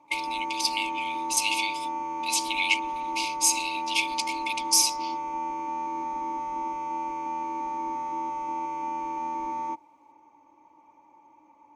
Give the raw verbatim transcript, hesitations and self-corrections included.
Et on a le partenaire Cypher, parce qu'il a ses différentes compétences.